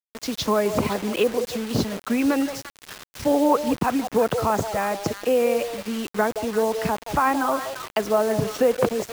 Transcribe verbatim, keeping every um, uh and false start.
Choice have been able to reach an agreement for the public broadcaster to air the Rugby World Cup final as well as the third place